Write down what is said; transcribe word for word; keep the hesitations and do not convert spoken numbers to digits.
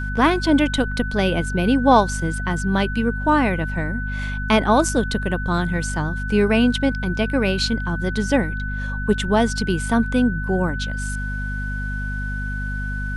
Blanche undertook to play as many waltzes as might be required of her, and also took it upon herself the arrangement and decoration of the dessert, which was to be something gorgeous.